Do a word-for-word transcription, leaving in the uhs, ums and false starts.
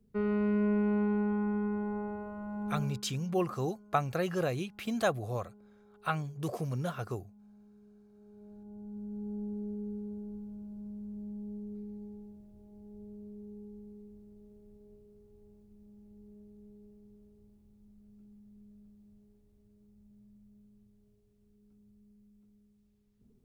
आंनिथिं बलखौ बांद्राय गोरायै फिन दाबुहर। आं दुखु मोननो हागौ।